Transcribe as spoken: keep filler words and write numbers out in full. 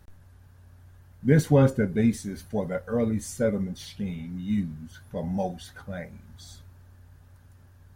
This was the basis for the early settlement scheme used for most claims.